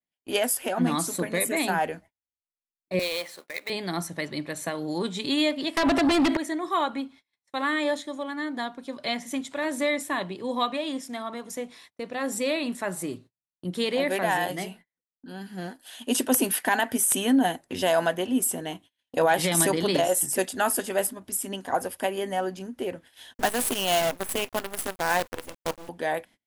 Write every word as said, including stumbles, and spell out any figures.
E é realmente Nossa, super super bem. necessário. É, super bem. Nossa, faz bem pra saúde. E, e acaba também depois sendo hobby. Você fala, ah, eu acho que eu vou lá nadar, porque é, você sente prazer, sabe? O hobby é isso, né? O hobby é você ter prazer em fazer, em É querer fazer, né? verdade. Uhum. E tipo assim, ficar na piscina já é uma delícia, né? Eu acho Já é que se uma eu pudesse, delícia. se eu, ti- nossa, se eu tivesse uma piscina em casa, eu ficaria nela o dia inteiro. Mas assim, é, você, quando você vai, por exemplo, pra algum lugar